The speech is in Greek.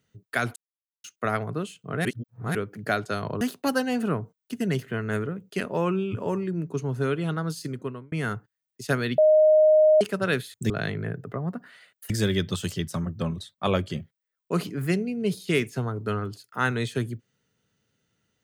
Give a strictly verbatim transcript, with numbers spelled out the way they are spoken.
κάλτσα του πράγματος. Ωραία. Mm-hmm. Την κάλτσα όλα. Έχει πάντα ένα ευρώ. Και δεν έχει πλέον ένα ευρώ. Και όλη, όλη μου κοσμοθεωρία ανάμεσα στην οικονομία της Αμερικής έχει καταρρεύσει. Δεν είναι τα πράγματα. Δεν ξέρω γιατί τόσο hate σαν McDonald's. Αλλά οκ. Okay. Όχι, δεν είναι hate σαν McDonald's. Αν είσαι εκεί